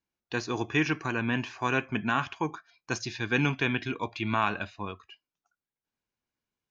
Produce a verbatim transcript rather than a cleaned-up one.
Das Europäische Parlament fordert mit Nachdruck, dass die Verwendung der Mittel optimal erfolgt.